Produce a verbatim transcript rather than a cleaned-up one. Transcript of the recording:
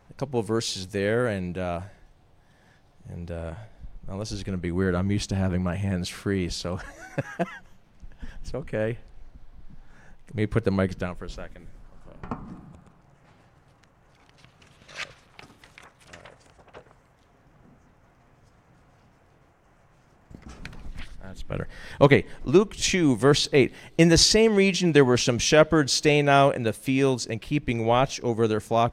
a couple of verses there, and uh, and uh, now this is going to be weird. I'm used to having my hands free, so it's okay. Let me put the mics down for a second. Okay. That's better. Okay, Luke two, verse eight. In the same region there were some shepherds staying out in the fields and keeping watch over their flock